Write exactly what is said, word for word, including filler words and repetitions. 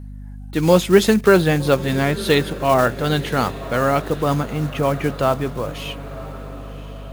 The most recent presidents of the United States are Donald Trump, Barack Obama and George W. Bush.